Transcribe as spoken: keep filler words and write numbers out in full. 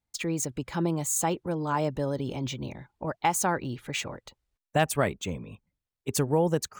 of becoming a Site Reliability Engineer, or S R E for short. That's right, Jamie. It's a role that's